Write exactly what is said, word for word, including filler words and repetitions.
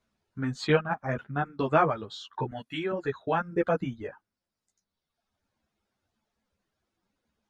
Menciona a Hernando Dávalos como tío de Juan de Padilla.